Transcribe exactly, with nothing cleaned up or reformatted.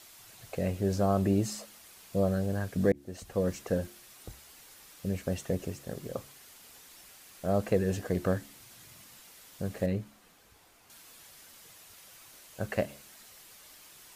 Okay, the zombies. Hold on, I'm gonna have to break this torch to finish my staircase. There we go. Okay, there's a creeper. Okay. Okay.